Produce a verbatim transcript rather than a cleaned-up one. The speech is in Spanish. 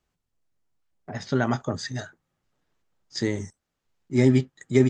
Esta es la más conocida. Sí. ¿Y hay, vi- y hay